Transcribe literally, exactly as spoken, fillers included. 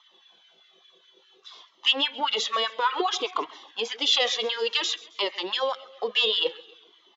Ты не будешь моим помощником, если ты сейчас же не уйдешь, это не убери.